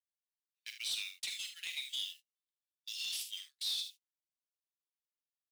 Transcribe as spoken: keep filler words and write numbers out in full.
Episode two hundred eighty-one, The Wolf Marks.